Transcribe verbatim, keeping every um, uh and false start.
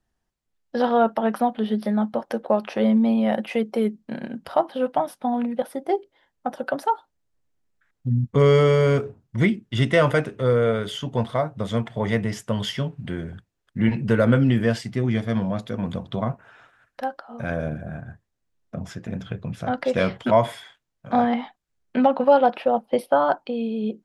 Genre, euh, par exemple, je dis n'importe quoi. Tu aimais, euh, tu étais euh, prof, je pense, dans l'université? Un truc comme ça? Euh, oui, j'étais en fait euh, sous contrat dans un projet d'extension de, l'une- de la même université où j'ai fait mon master, mon doctorat. D'accord. Euh, donc, c'était un truc comme ça. Ok. J'étais un prof. Ouais. Ouais. Donc voilà, tu as fait ça et